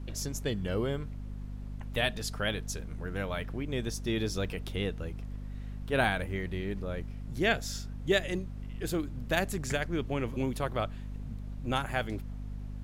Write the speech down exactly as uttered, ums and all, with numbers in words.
since they know him, that discredits him. Where they're like, we knew this dude as like a kid. Like, get out of here, dude. Like, yes, yeah, and so that's exactly the point of when we talk about not having